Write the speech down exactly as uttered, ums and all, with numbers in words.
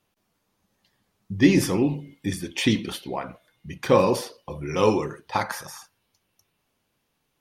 Diesel is the cheapest one because of lower taxes.